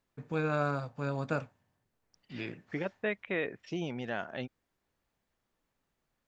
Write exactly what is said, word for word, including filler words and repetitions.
pueda, pueda votar. Y Fíjate que sí, mira,